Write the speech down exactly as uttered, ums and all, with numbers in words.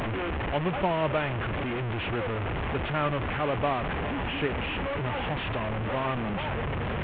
On the far bank of the Indus River, the town of Kalabagh sits in a hostile environment.